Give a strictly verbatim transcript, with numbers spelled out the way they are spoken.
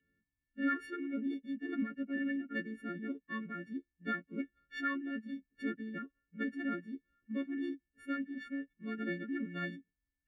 మొదలైనవి ఉన్నాయి.